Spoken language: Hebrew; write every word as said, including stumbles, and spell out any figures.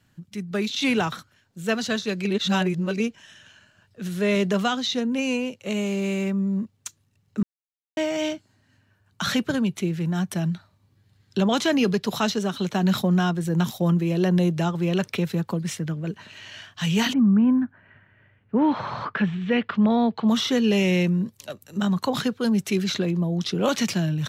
תתביישי לך. זה מה שיש להגיד לי שעה, נדמה לי. ודבר שני, הכי פרימיטיבי, נתן. למרות שאני בטוחה שזו החלטה נכונה, וזה נכון, ויהיה לה נהדר, ויהיה לה כיף, והכל בסדר, אבל היה לי מין, אוח, כזה כמו, כמו של, מהמקום הכי פרימיטיבי של האימהות, שלא לתת לה ללכת.